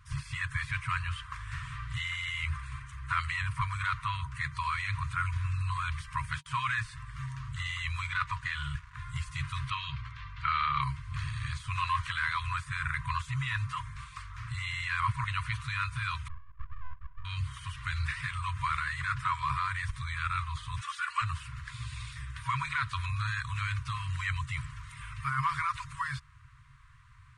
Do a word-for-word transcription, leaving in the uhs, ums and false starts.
diecisiete, dieciocho años. Y también fue muy grato que todavía encontré a alguno de mis profesores y muy grato que el instituto, uh, es un honor que le haga a uno este reconocimiento. Y además porque yo fui estudiante de doctor, suspenderlo para ir a trabajar y estudiar a los otros hermanos. Fue muy grato, un, un evento muy emotivo. Además grato pues